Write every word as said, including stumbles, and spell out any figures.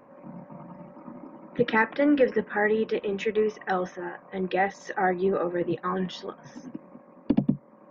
The captain gives a party to introduce Elsa, and guests argue over the Anschluss.